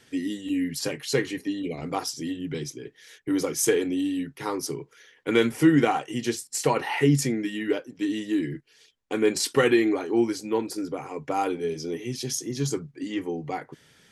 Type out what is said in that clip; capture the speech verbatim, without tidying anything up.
the E U sec- secretary of the E U, like ambassador to the E U, basically, who was like sitting in the E U Council. And then through that, he just started hating the E U, the E U, and then spreading like all this nonsense about how bad it is. And he's just he's just an evil backward.